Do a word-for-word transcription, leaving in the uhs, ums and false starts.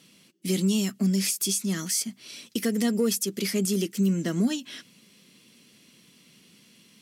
Вернее, он их стеснялся. И когда гости приходили к ним домой,